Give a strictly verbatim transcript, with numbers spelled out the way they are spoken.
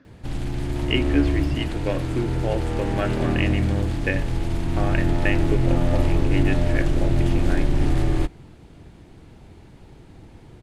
Acres receive about two calls per month on animals that are entangled or caught in cages, traps, or fishing lines.